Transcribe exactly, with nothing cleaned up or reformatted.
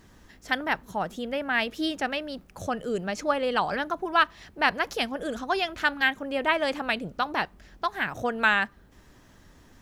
ฉันแบบขอทีมได้ไหมพี่จะไม่มีคนอื่นมาช่วยเลยหรอแล้วก็พูดว่าแบบนักเขียนคนอื่นเขาก็ยังทำงานคนเดียวได้เลยทำไมถึงต้องแบบต้องหาคนมา